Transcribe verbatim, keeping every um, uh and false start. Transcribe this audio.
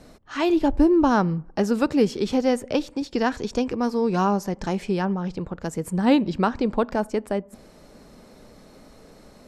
Heiliger Bimbam. Also wirklich, ich hätte es echt nicht gedacht. Ich denke immer so, ja, seit drei, vier Jahren mache ich den Podcast jetzt. Nein, ich mache den Podcast jetzt seit